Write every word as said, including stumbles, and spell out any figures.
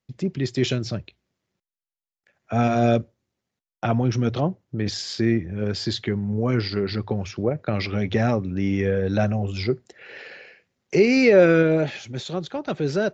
PlayStation cinq. Euh, à moins que je me trompe, mais c'est, euh, c'est ce que moi je, je conçois quand je regarde les, euh, l'annonce du jeu. Et euh, je me suis rendu compte en faisant